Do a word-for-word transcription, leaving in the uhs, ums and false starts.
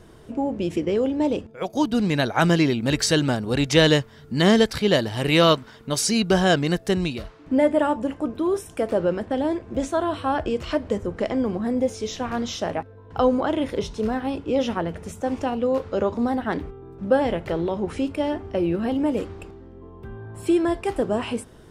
بفيديو الملك. عقود من العمل للملك سلمان ورجاله نالت خلالها الرياض نصيبها من التنمية. نادر عبد القدوس كتب مثلا: بصراحة يتحدث كأنه مهندس يشرح عن الشارع أو مؤرخ اجتماعي يجعلك تستمتع له رغما عنه. بارك الله فيك أيها الملك. فيما كتب حسين